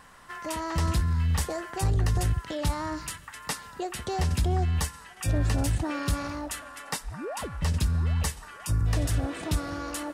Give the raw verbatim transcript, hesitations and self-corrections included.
Look good, look good, yeah. Look good, look good, so far.